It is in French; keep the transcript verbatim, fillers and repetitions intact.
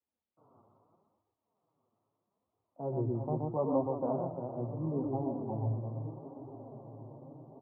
Allée François Mortas à Guilherand-en-Brie